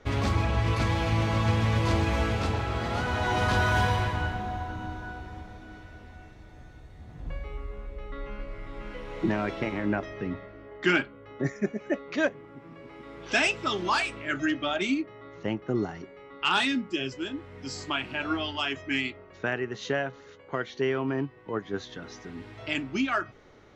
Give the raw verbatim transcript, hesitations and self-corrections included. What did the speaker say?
No, I can't hear nothing. Good. Good. Thank the light, everybody. Thank the light. I am Desmond. This is my hetero life mate, Fatty the Chef, Parched Ailman, or just Justin. And we are